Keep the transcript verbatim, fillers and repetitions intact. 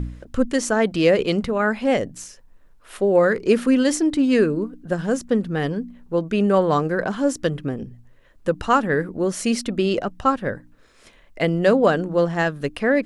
put this idea into our heads. For if we listen to you, the husbandman will be no longer a husbandman. The potter will cease to be a potter, and no one will have the character